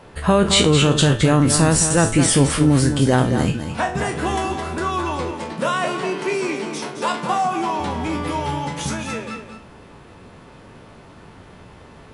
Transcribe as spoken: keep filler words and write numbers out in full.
choć dużo czerpiąca z zapisów muzyki dawnej. Henryku, królu, daj mi pić, napoju mi tu przynieś.